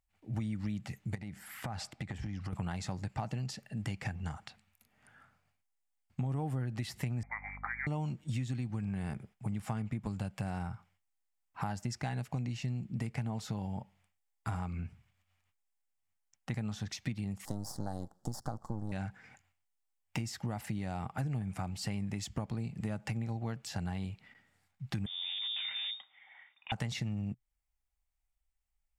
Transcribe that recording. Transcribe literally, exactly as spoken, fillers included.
we read very fast because we recognize all the patterns, they cannot. Moreover, these things alone, usually when uh, when you find people that uh, has this kind of condition, they can also um, they can also experience things like dyscalculia, dysgraphia. I don't know if I'm saying this properly. They are technical words, and I do not attention